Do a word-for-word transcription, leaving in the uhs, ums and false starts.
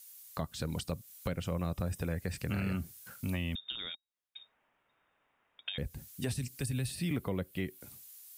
kaksi semmoista persoonaa taistelee keskenään. Mm, ja... Niin. Ja sitten sille Silkollekin